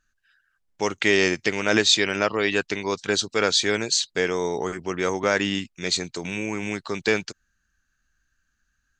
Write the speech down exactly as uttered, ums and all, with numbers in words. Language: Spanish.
porque tengo una lesión en la rodilla, tengo tres operaciones, pero hoy volví a jugar y me siento muy, muy contento.